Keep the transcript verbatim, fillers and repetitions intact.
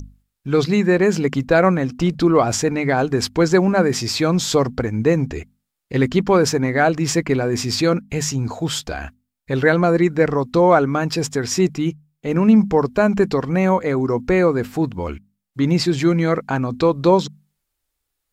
Los líderes le quitaron el título a Senegal después de una decisión sorprendente. El equipo de Senegal dice que la decisión es injusta. El Real Madrid derrotó al Manchester City en un importante torneo europeo de fútbol. Vinicius Junior anotó dos